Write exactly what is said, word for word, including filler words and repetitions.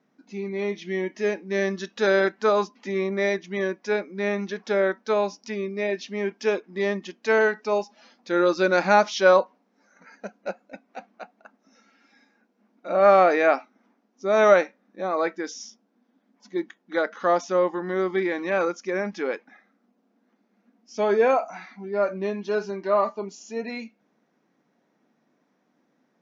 Teenage Mutant Ninja Turtles, Teenage Mutant Ninja Turtles, Teenage Mutant Ninja Turtles, turtles in a half shell. Oh, uh, yeah. So anyway, yeah, I like this. It's good. We got a crossover movie, and yeah, let's get into it. So yeah, we got ninjas in Gotham City.